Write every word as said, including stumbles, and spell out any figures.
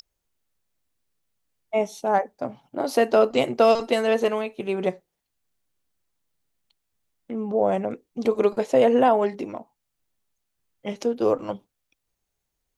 Exacto. No sé, todo tiene, todo tiene, debe ser un equilibrio. Bueno, yo creo que esta ya es la última. Es tu turno.